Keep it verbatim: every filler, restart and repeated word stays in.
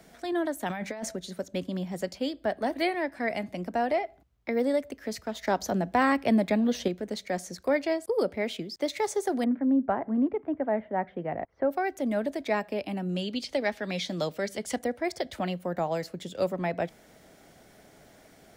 Probably not a summer dress, which is what's making me hesitate, but let's put it in our cart and think about it. I really like the crisscross straps on the back, and the general shape of this dress is gorgeous. Ooh, a pair of shoes. This dress is a win for me, but we need to think if I should actually get it. So far, it's a no to the jacket and a maybe to the Reformation loafers, except they're priced at twenty-four dollars, which is over my budget.